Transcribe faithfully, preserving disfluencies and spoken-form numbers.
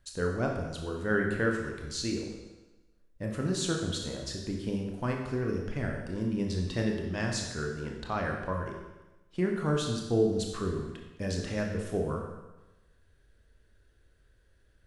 Their weapons were very carefully concealed, and from this circumstance it became quite clearly apparent the Indians intended to massacre the entire party. Here Carson's boldness proved, as it had before,